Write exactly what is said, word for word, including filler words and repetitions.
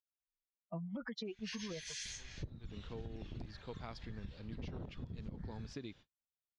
A ricochet incongruous. And co, he's co-pastoring a, a new church in Oklahoma City.